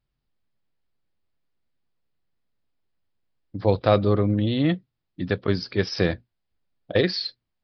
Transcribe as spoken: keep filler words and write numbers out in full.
Voltar a dormir e depois esquecer. É isso?